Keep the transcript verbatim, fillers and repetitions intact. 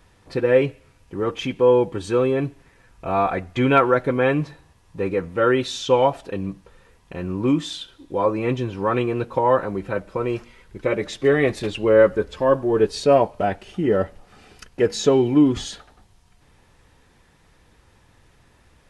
today. The real cheapo Brazilian. Uh, I do not recommend. They get very soft and and loose while the engine's running in the car, and we've had plenty, we've had experiences where the tar board itself back here gets so loose